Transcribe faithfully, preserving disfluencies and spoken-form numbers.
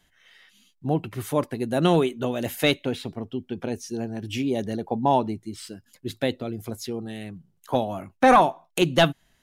molto più forte che da noi, dove l'effetto è soprattutto i prezzi dell'energia e delle commodities rispetto all'inflazione core. Però è davvero